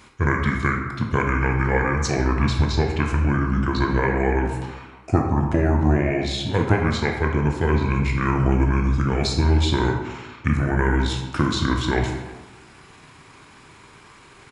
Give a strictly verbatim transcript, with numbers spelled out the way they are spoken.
And I do think, depending on the audience, I'll introduce myself differently because I've had a lot of corporate board roles. I probably self-identify as an engineer more than anything else though, so even when I was co-C of sales